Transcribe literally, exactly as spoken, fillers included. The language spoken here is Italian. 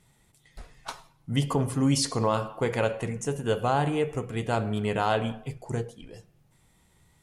Vi confluiscono acque caratterizzate da varie proprietà minerali e curative.